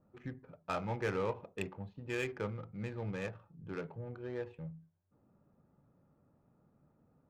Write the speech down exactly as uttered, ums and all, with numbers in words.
occupe à Mangalore est considérée comme maison mère de la congrégation.